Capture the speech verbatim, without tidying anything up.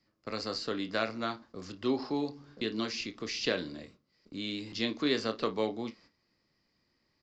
praca solidarna w duchu jedności kościelnej. I dziękuję za to Bogu.